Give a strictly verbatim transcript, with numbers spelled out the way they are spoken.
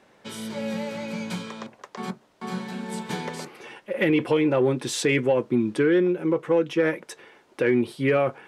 At any point I want to save what I've been doing in my project, down here